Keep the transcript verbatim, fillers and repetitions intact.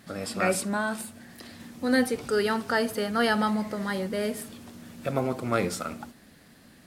お願いします。お願いします。同じくよんかい生の山本真由です。山本真由さん、